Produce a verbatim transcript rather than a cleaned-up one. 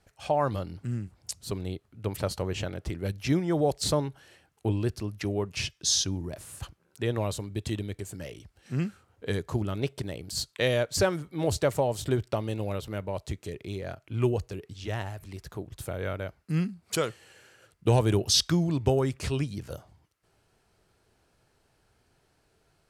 Harmon, mm. som ni, de flesta av er känner till. Vi har Junior Watson och Little George Suref. Det är några som betyder mycket för mig. Mm. Eh, coola nicknames. Eh, sen måste jag få avsluta med några som jag bara tycker är, låter jävligt coolt för att göra det. Mm. Kör. Då har vi då Schoolboy Cleve.